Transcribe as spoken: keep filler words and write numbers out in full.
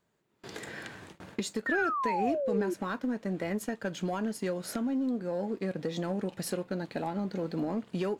Iš tikrųjų taip, mes matome tendenciją, kad žmonės jau sąmoningiau ir dažniau pasirūpina kelionių draudimu, jau